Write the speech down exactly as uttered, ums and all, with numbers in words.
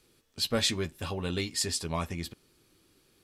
especially with the whole elite system, I think it's